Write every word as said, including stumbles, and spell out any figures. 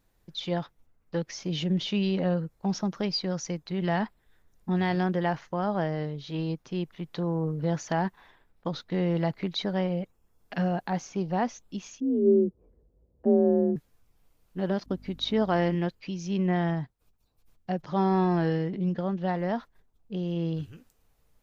c'est sûr. Donc, si je me suis euh, concentrée sur ces deux-là en allant de la foire, euh, j'ai été plutôt vers ça parce que la culture est euh, assez vaste ici. Euh, dans notre culture, euh, notre cuisine euh, elle prend euh, une grande valeur et Mhm.